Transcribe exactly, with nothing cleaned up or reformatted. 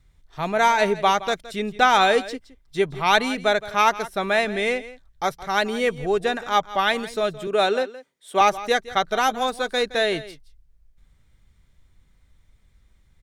हमरा एहि बातक चिन्ता अछि जे भारी बरखाक समयमे स्थानीय भोजन आ पानिसँ जुड़ल स्वास्थ्यक खतरा भऽ सकैत अछि।